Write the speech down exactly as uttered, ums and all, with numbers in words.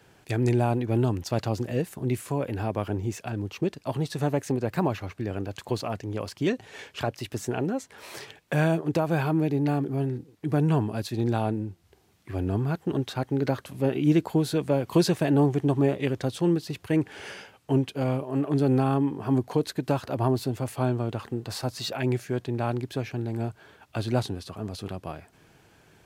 Wir haben den Laden übernommen, zweitausendelf, und die Vorinhaberin hieß Almut Schmidt. Auch nicht zu verwechseln mit der Kammerschauspielerin, der Großartigen hier aus Kiel. Schreibt sich ein bisschen anders. Äh, und dabei haben wir den Namen über, übernommen, als wir den Laden übernommen hatten und hatten gedacht, jede große, größere Veränderung wird noch mehr Irritation mit sich bringen. Und, äh, und unseren Namen haben wir kurz gedacht, aber haben uns dann verfallen, weil wir dachten, das hat sich eingeführt, den Laden gibt es ja schon länger, also lassen wir es doch einfach so dabei.